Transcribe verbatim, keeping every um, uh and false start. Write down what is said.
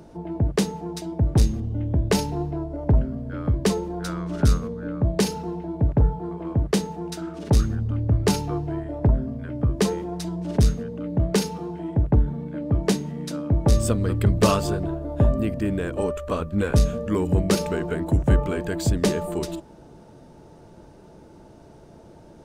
Za Mikem blázen nikdy neodpadne. Dlouho mrtvej venku vyplej, tak si mě foť.